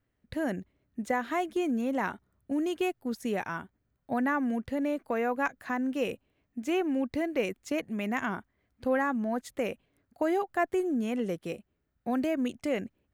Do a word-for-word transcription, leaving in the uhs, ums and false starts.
ᱢᱩᱴᱷᱟᱹᱱ ᱡᱟᱦᱟᱸᱭ ᱜᱮ ᱧᱮᱞᱟ ᱩᱱᱤᱜᱮ ᱠᱩᱥᱤᱭᱟᱜᱼᱟ ᱾ ᱚᱱᱟ ᱢᱩᱴᱷᱟᱹᱱᱮ ᱠᱚᱭᱚᱜᱟᱜ ᱠᱷᱟᱱ ᱜᱮ ᱡᱮ ᱢᱩᱴᱷᱟᱹᱱ ᱨᱮ ᱪᱮᱫ ᱢᱮᱱᱟᱜᱼᱟ ᱛᱷᱚᱲᱟ ᱢᱚᱸᱡᱽ ᱛᱮ ᱠᱚᱭᱚᱜ ᱠᱟᱛᱮᱧ ᱧᱮᱞ ᱞᱮᱜᱮ ᱾ ᱚᱸᱰᱮ ᱢᱤᱫᱴᱟᱝ